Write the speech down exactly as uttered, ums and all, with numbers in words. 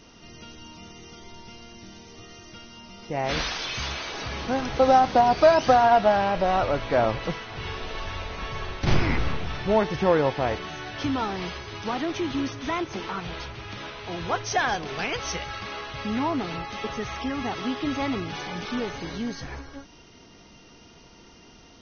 Okay. Let's go. More tutorial fights. Kimahri, why don't you use Lancet on it? Oh, what's a Lancet? Normally, it's a skill that weakens enemies and heals the user.